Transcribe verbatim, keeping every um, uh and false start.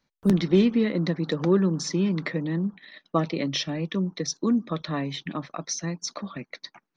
Und wie wir in der Wiederholung sehen können, war die Entscheidung des Unparteiischen auf Abseits korrekt.